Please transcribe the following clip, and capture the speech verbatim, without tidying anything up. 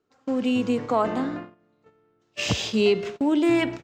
পুরীর কণা সে ভুলে